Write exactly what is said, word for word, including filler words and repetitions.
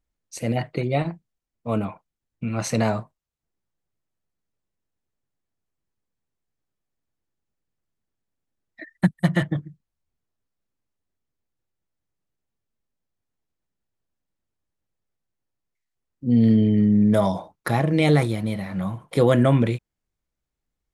¿Cenaste ya o no? No has cenado. Mm, no, carne a la llanera, ¿no? Qué buen nombre.